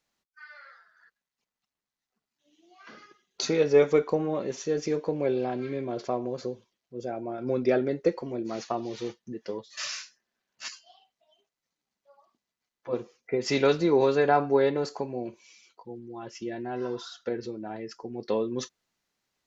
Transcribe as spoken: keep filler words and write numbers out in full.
Sí, ese fue como, ese ha sido como el anime más famoso, o sea, ma- mundialmente como el más famoso de todos. Porque sí, los dibujos eran buenos, como, como hacían a los personajes, como todos musculosos.